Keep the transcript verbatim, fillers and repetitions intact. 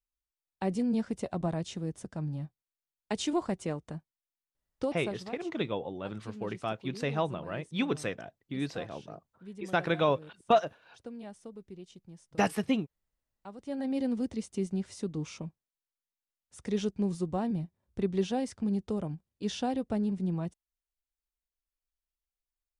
Один нехотя оборачивается ко мне. А чего хотел-то? Hey, is Tatum gonna go eleven for forty-five? You'd say hell no, right? You would say that. You'd say hell no. He's not gonna go, but... That's the thing. А вот я намерен вытрясти из них всю душу. Скрежетнув зубами, приближаюсь к мониторам и шарю по ним внимательно.